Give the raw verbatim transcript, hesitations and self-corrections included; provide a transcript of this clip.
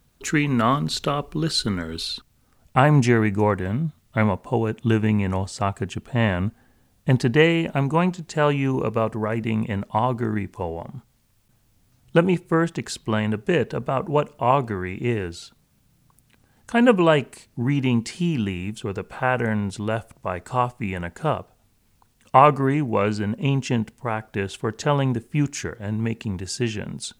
Tree Nonstop listeners. I'm Jerry Gordon. I'm a poet living in Osaka, Japan, and today I'm going to tell you about writing an augury poem. Let me first explain a bit about what augury is. Kind of like reading tea leaves or the patterns left by coffee in a cup, augury was an ancient practice for telling the future and making decisions.